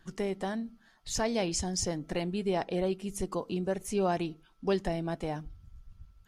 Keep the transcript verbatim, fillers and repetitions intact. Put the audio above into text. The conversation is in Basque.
Urteetan, zaila izan zen trenbidea eraikitzeko inbertsioari buelta ematea.